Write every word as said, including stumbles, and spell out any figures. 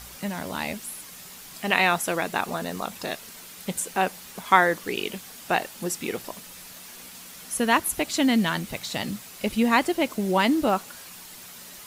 in our lives. And I also read that one and loved it. It's a hard read, but was beautiful. So that's fiction and nonfiction. If you had to pick one book